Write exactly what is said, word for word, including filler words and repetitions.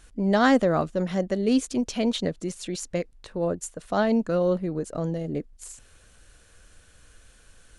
Neither of them had the least intention of disrespect towards the fine girl who was on their lips.